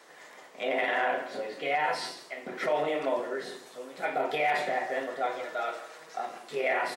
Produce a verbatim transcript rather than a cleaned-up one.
And so there's gas and petroleum motors. So when we talk about gas back then, we're talking about um, gas